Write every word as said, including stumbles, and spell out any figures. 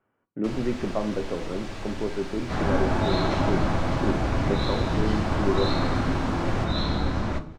Ludwig van Beethoven compose dodici variazioni su "The Song in Europe".